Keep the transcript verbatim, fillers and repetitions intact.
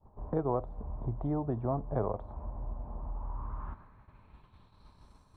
Edwards y tío de Joan Edwards.